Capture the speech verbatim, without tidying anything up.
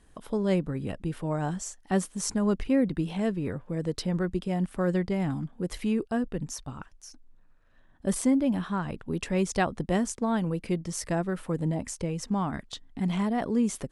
Full labor yet before us, as the snow appeared to be heavier where the timber began further down, with few open spots. Ascending a height, we traced out the best line we could discover for the next day's march, and had at least the